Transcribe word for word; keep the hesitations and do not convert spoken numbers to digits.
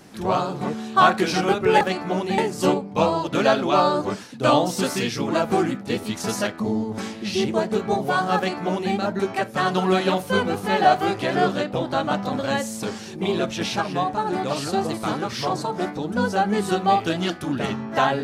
Ah, que je me plais avec mon aise au bord de la Loire. Dans ce séjour, la volupté fixe sa cour. J'y bois de bon vin avec mon aimable catin, dont l'œil en feu me fait l'aveu qu'elle répond à ma tendresse. Mille objets charmants par leurs danseuses et par leurs chants semblent pour nos amusements tenir tous les talents.